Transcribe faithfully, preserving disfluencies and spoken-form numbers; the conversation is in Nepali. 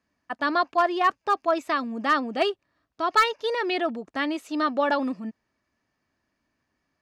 खातामा पर्याप्त पैसा हुँदाहुँदै तपाईँ किन मेरो भुक्तानी सीमा बढाउनुहुन्न?